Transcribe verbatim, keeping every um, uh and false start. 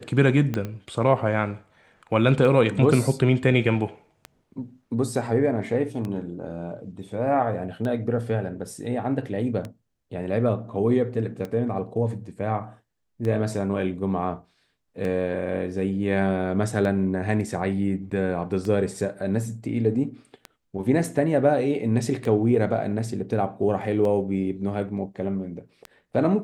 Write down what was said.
كبيرة جدا بصراحة يعني. ولا انت ايه رأيك؟ ممكن نحط بص مين تاني جنبه؟ بص يا حبيبي، انا شايف ان ال- آه، الدفاع يعني خناقه كبيره فعلا، بس ايه، عندك لعيبه، يعني لعيبه قويه بتل- بتعتمد على القوه في الدفاع، زي مثلا وائل الجمعه، آه زي آه، مثلا هاني سعيد، آه، عبد الظاهر السقا، الناس التقيله دي. وفي ناس تانية بقى، ايه، الناس الكويره بقى، الناس اللي بتلعب كوره حلوه وبيبنوا هجمه والكلام من ده. فانا